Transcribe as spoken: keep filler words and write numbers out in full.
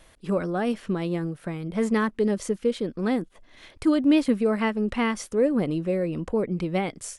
Your life, my young friend, has not been of sufficient length to admit of your having passed through any very important events.